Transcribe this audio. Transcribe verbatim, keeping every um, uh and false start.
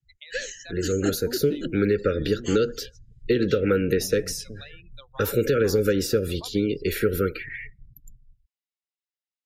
Les Anglo-Saxons, menés par Byrhtnoth, ealdorman d'Essex, affrontèrent les envahisseurs vikings et furent vaincus.